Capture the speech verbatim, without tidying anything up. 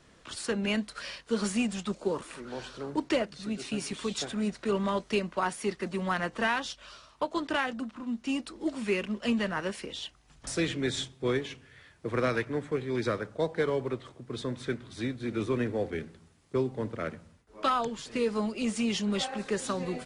processamento de resíduos do Corvo. O teto do edifício foi destruído pelo mau tempo há cerca de um ano atrás. Ao contrário do prometido, o Governo ainda nada fez. Seis meses depois, a verdade é que não foi realizada qualquer obra de recuperação do centro de resíduos e da zona envolvente. Pelo contrário. Paulo Estevão exige uma explicação do Governo.